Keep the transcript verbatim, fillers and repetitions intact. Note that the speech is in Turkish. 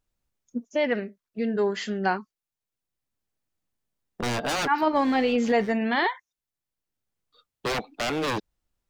İsterim gün doğuşunda. Ee, Sen evet. balonları izledin mi? Yok ben de